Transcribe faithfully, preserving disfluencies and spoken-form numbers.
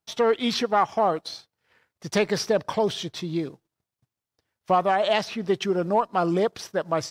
stir each of our hearts to take a step closer to you. Father, I ask you that you would anoint my lips, that my